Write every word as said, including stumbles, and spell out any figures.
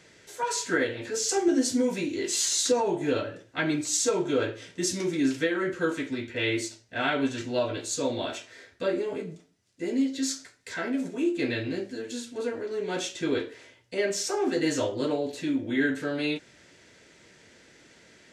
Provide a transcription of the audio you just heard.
frustrating, because some of this movie is so good. I mean, so good. This movie is very perfectly paced, and I was just loving it so much. But, you know, it, then it just kind of weakened, and it, there just wasn't really much to it. And some of it is a little too weird for me.